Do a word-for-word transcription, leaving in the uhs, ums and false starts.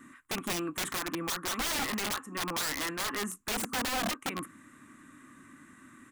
thinking there's got to be more going on, and they want to know more, and that is basically where the book came from.